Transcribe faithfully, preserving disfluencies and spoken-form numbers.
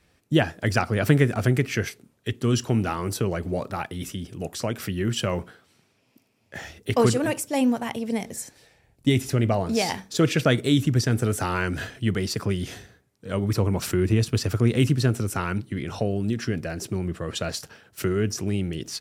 Yeah, exactly. I think it, I think it's just, it does come down to like what that eighty looks like for you. So it oh, could, do you want to explain what that even is? The eighty twenty balance. Yeah. So it's just like eighty percent of the time you're basically, are we talking about food here specifically? eighty percent of the time you're eating whole, nutrient dense, minimally processed foods, lean meats.